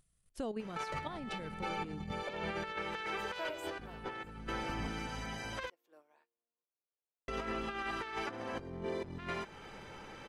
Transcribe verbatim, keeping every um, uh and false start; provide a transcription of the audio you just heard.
So we must find her for you. I'm very surprised, Mister Flora.